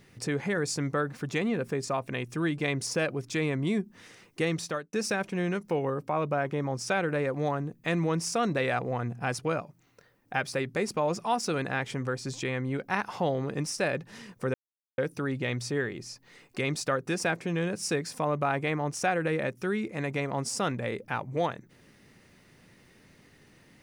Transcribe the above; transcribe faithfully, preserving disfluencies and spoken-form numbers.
to Harrisonburg, Virginia to face off in a three-game set with J M U. Games start this afternoon at four, followed by a game on Saturday at one, and one Sunday at one as well. App State baseball is also in action versus J M U at home instead for their three-game series. Games start this afternoon at six, followed by a game on Saturday at three and a game on Sunday at one.